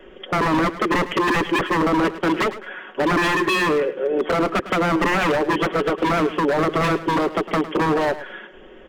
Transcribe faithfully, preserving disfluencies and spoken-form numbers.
нақты бирок кимдин телефонунан айткан жок. Анан энди провокацияга андырбай, агуу жака жакын ушул ала талаптын тапталып турууга